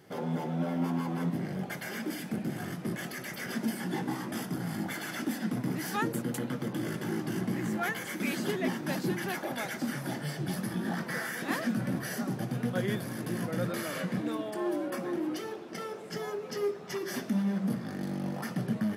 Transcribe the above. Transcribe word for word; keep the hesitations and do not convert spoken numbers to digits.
This one's, this one's facial expressions are too much. Huh? Oh, he's, he's better than that. No.